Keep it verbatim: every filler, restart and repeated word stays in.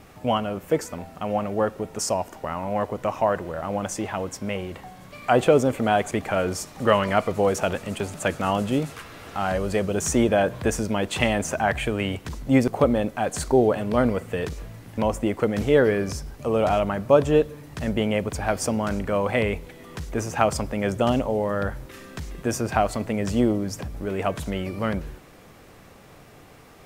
want to fix them. I want to work with the software. I want to work with the hardware. I want to see how it's made. I chose informatics because growing up I've always had an interest in technology. I was able to see that this is my chance to actually use equipment at school and learn with it. Most of the equipment here is a little out of my budget, and being able to have someone go, hey, this is how something is done, or this is how something is used, really helps me learn.